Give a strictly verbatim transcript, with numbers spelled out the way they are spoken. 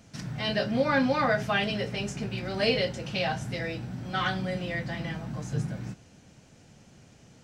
And more and more we're finding that things can be related to chaos theory, nonlinear dynamical systems.